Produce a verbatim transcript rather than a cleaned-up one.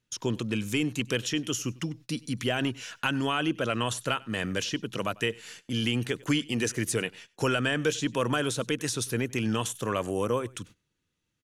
Sconto del venti per cento su tutti i piani annuali per la nostra membership. Trovate il link qui in descrizione. Con la membership, ormai lo sapete, sostenete il nostro lavoro e tutti